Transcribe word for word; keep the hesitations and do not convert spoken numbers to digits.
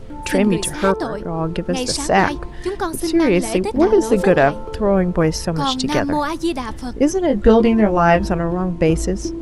Train me to her, or I'll give us the sack. Seriously, what is the good of throwing boys so much together? Isn't it building their lives on a wrong basis?